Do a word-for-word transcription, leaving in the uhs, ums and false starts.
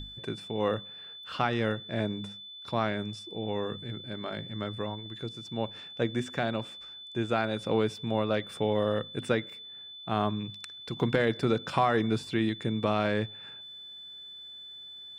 for higher end clients, or am I am I wrong? Because it's more like this kind of design. It's always more like for it's like um, to compare it to the car industry. You can buy